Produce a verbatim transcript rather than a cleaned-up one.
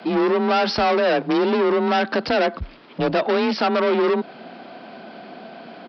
yorumlar sağlayarak, belirli yorumlar katarak ya da o insanlar o yorum